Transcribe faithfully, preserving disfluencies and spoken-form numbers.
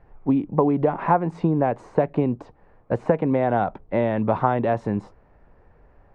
We but we don't, haven't seen that second that second man up, and behind Essence,